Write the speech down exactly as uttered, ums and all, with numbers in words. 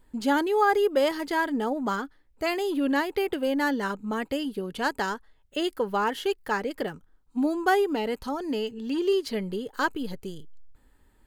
જાન્યુઆરી બે હજાર નવમાં, તેણે યુનાઇટેડ વેના લાભ માટે યોજાતા એક વાર્ષિક કાર્યક્રમ મુંબઈ મેરેથોનને લીલી ઝંડી આપી હતી.